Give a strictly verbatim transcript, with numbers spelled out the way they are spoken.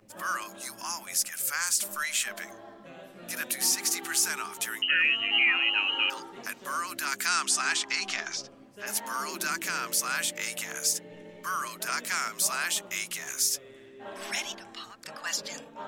Burrow, you always get fast, free shipping. Get up to sixty percent off during at burrow.com slash ACAST. That's burrow.com slash ACAST. burrow.com slash ACAST. Ready to pop the question?